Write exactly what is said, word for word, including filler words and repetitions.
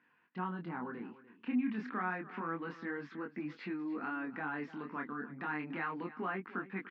Donna Dougherty, can you describe for our listeners what these two uh, guys look like, or guy and gal look like for pictures?